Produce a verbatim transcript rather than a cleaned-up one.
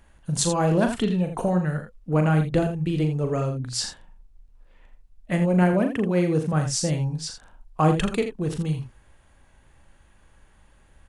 and so I left it in a corner when I'd done beating the rugs. And when I went away with my things, I took it with me.